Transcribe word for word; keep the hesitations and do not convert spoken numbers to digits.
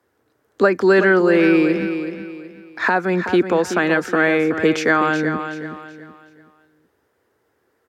Like literally, like literally having, having people sign up for my Patreon, Patreon